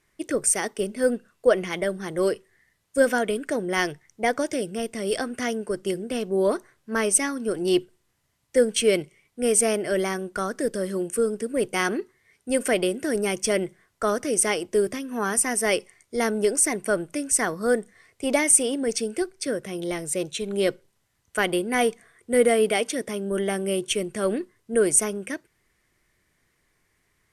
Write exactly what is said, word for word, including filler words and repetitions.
thuộc xã Kiến Hưng, quận Hà Đông, Hà Nội. Vừa vào đến cổng làng đã có thể nghe thấy âm thanh của tiếng đe búa, mài dao nhộn nhịp. Tương truyền, nghề rèn ở làng có từ thời Hùng Vương thứ mười tám, nhưng phải đến thời nhà Trần có thầy dạy từ Thanh Hóa ra dạy làm những sản phẩm tinh xảo hơn thì Đa Sĩ mới chính thức trở thành làng rèn chuyên nghiệp. Và đến nay, nơi đây đã trở thành một làng nghề truyền thống nổi danh khắp